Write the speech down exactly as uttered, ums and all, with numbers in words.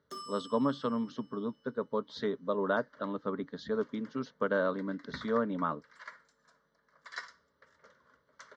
Les gomes són un subproducte que pot ser valorat en la fabricació de pinsos per a alimentació animal.